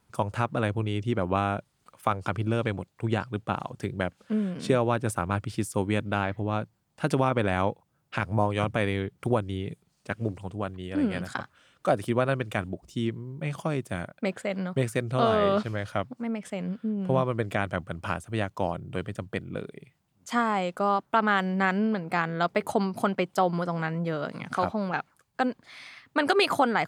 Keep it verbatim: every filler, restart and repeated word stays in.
กองทัพอะไรพวกนี้ที่แบบว่าฟังคำฮิตเลอร์ไปหมดทุกอย่างหรือเปล่าถึงแบบเชื่อว่าจะสามารถพิชิตโซเวียตได้เพราะว่าถ้าจะว่าไปแล้วหากมองย้อนไปในทุกวันนี้จากมุมของทุกวันนี้อะไรเงี้ยนะครับก็อาจจะคิดว่านั่นเป็นการบุกที่ไม่ค่อยจะ make sense เนาะ make sense เท่าไหร่ใช่ไหมครับไม่ make sense เพราะว่ามันเป็นการแบบบั่นผ่านทรัพยากรโดยไม่จำเป็นเลยใช่ก็ประมาณนั้นเหมือนกันแล้วไปคมคนไปจมตรงนั้นเยอะอย่างเงี้ยเขาคงแบบก็มันก็มีคนหลาย